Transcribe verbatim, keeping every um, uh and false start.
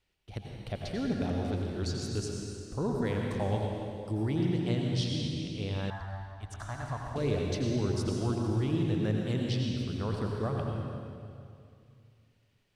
kept hearing about over the years is this program called Green N G, and it's kind of a play on two words, the word green and then N G for Northrop Grumman.